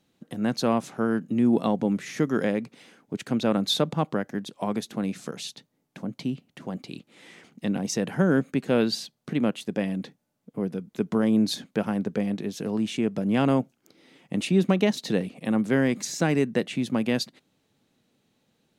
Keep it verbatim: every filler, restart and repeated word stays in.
and that's off her new album Sugar Egg, which comes out on Sub Pop Records August twenty-first, twenty twenty. And I said her because pretty much the band, or the, the brains behind the band, is Alicia Bagnano, and she is my guest today, and I'm very excited that she's my guest.